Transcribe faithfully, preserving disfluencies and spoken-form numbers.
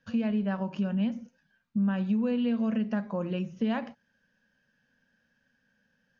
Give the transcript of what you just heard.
Teknologiari dagokionez, Mayuele-Gorretako leizeak